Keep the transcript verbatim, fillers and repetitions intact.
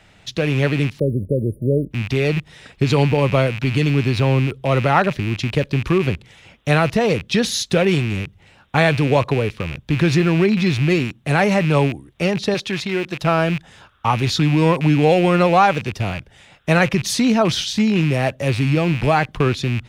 studying everything Frederick Douglass wrote and did, his own, beginning with his own autobiography, which he kept improving. And I'll tell you, just studying it, I had to walk away from it because it enrages me. And I had no ancestors here at the time. Obviously, we weren't, we all weren't alive at the time. And I could see how seeing that as a young black person